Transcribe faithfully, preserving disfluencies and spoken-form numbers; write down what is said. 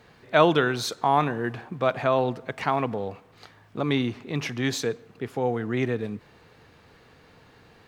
elders honored but held accountable. Let me introduce it before we read it. And